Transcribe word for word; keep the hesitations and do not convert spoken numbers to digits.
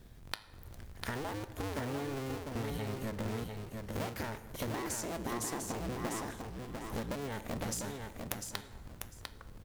Alam ndani mehe mehe yaka ebasa ebasa ebasa yebenya ebasa ebasa